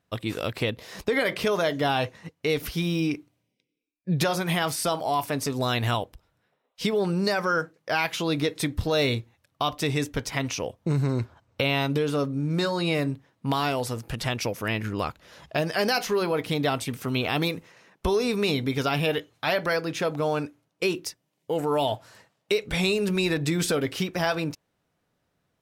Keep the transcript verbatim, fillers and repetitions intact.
like he's a kid. They're going to kill that guy if he doesn't have some offensive line help. He will never actually get to play up to his potential. Mm-hmm. And there's a million miles of potential for Andrew Luck. And and that's really what it came down to for me. I mean, believe me, because I had I had Bradley Chubb going eight overall. It pained me to do so, to keep having